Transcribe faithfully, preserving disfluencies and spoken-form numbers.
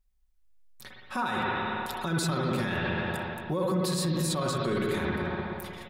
Hi, I'm Simon Cann. Welcome to Synthesizer Bootcamp.